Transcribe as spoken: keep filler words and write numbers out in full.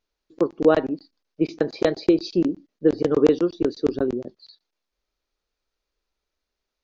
portuaris, distanciant-se així dels genovesos i els seus aliats.